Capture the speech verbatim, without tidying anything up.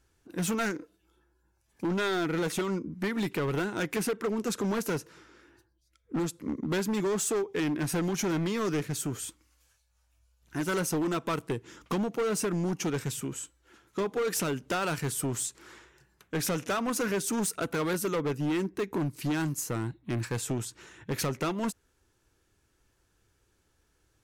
Es una, una relación bíblica, ¿verdad? Hay que hacer preguntas como estas. ¿Ves mi gozo en hacer mucho de mí o de Jesús? Esa es la segunda parte. ¿Cómo puedo hacer mucho de Jesús? ¿Cómo puedo exaltar a Jesús? Exaltamos a Jesús a través de la obediente confianza en Jesús. Exaltamos